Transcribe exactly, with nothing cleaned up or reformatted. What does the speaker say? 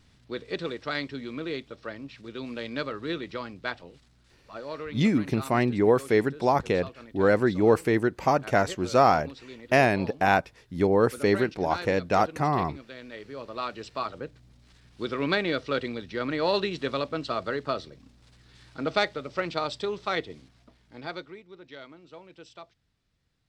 with Italy trying to humiliate the French, with whom they never really joined battle. You can find your favorite blockhead wherever your favorite podcasts reside and at your favorite blockhead dot com. Or the largest part of it. With Romania flirting with Germany, all these developments are very puzzling. And the fact that the French are still fighting and have agreed with the Germans only to stop...